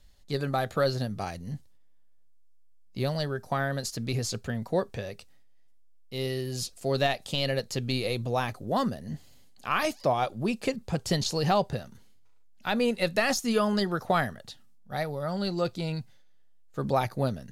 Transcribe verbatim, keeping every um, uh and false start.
given by President Biden, the only requirements to be his Supreme Court pick is for that candidate to be a black woman, I thought we could potentially help him. I mean, if that's the only requirement, right? We're only looking for black women.